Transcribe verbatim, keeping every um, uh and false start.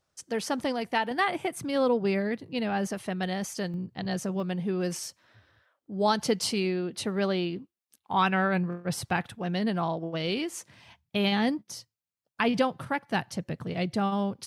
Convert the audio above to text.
there's something like that. And that hits me a little weird, you know, as a feminist and, and as a woman who has wanted to, to really honor and respect women in all ways. And I don't correct that typically. I don't